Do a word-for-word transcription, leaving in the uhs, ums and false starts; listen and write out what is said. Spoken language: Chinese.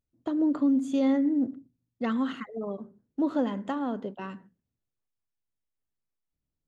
《盗梦空间》，然后还有《穆赫兰道》，对吧？